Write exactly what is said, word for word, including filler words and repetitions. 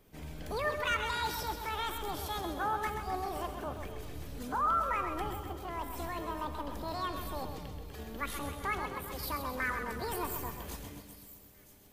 И управляющий ФРС Мишель Боуман и Лиза Кук. Боуман выступила сегодня на конференции в Вашингтоне, посвященной малому бизнесу,